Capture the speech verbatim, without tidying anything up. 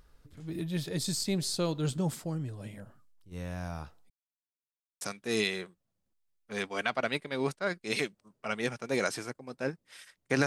It just it just seems so. There's no formula here. Yeah. Bastante eh, buena para mí, que me gusta, que para mí es bastante graciosa como tal, que es la